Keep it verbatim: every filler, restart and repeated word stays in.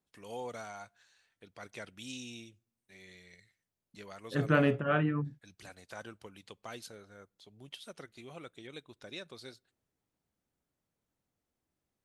Explora, el Parque Arví, eh, llevarlos El a la, planetario. el planetario, el pueblito paisa, o sea, son muchos atractivos a los que a ellos les gustaría. Entonces,